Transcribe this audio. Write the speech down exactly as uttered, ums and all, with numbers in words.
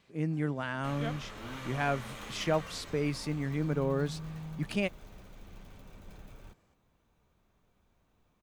in your lounge. Yep. You have shelf space in your humidors. You can't